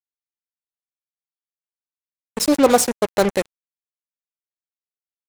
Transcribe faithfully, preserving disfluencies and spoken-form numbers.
Eso es lo más importante.